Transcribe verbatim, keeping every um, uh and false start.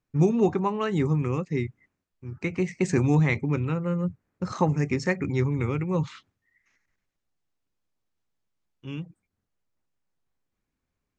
muốn mua cái món đó nhiều hơn nữa thì cái cái cái sự mua hàng của mình nó nó nó nó không thể kiểm soát được nhiều hơn nữa, đúng không? Ừ.